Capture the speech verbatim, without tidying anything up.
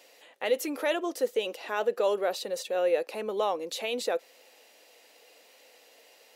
And it's incredible to think how the gold rush in Australia came along and changed our